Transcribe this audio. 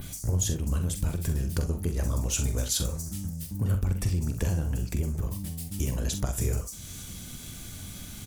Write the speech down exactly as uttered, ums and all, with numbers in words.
Un ser humano es parte del todo que llamamos universo, una parte limitada en el tiempo y en el espacio.